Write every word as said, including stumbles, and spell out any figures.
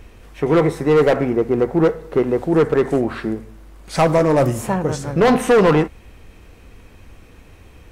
Cioè quello che si deve capire è che le cure, che le cure precoci salvano la vita. Non sono le